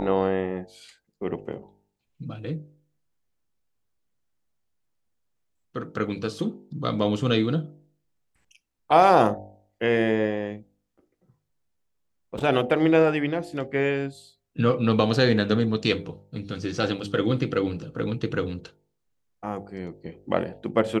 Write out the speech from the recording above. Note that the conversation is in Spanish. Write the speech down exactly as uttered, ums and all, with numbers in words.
No es europeo. Vale. Pre- ¿Preguntas tú? Va- Vamos una y una. Ah, eh, o sea, no termina de adivinar, sino que es... No, nos vamos adivinando al mismo tiempo. Entonces hacemos pregunta y pregunta, pregunta y pregunta. Ah, ok, ok. Vale, tu, perso-